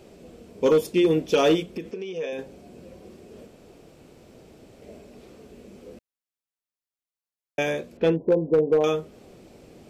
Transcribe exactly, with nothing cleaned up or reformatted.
और उसकी ऊंचाई कितनी है? कंचनजंगा